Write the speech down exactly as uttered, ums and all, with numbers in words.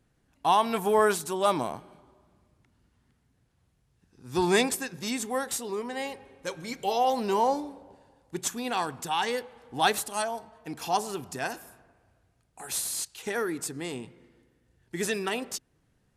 Omnivore's Dilemma. The links that these works illuminate, that we all know, between our diet, lifestyle, and causes of death, are scary to me. Because in nineteen